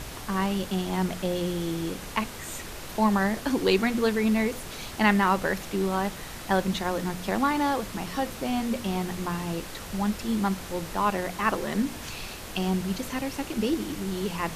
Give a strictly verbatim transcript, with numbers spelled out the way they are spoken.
I am a ex-former labor and delivery nurse, and I'm now a birth doula. I live in Charlotte, North Carolina with my husband and my twenty-month-old daughter, Adeline, and we just had our second baby. We had